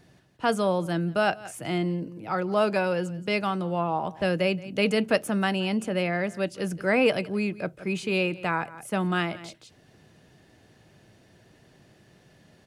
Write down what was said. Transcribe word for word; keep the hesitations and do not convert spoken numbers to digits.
puzzles and books, and our logo is big on the wall. So they they did put some money into theirs, which is great. Like, we appreciate that so much.